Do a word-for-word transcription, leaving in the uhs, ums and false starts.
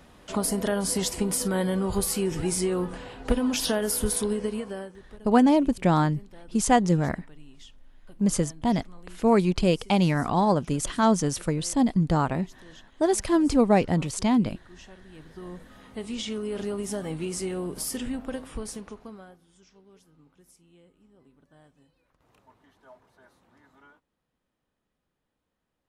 Concentraram-se este fim de semana no Rocio de Viseu para mostrar a sua solidariedade. But when they had withdrawn, he said to her, "Missus Bennet, before you take any or all of these houses for your son and daughter, let us come to a right understanding." A vigília realizada em Viseu serviu para que fossem proclamados os valores da democracia e da liberdade.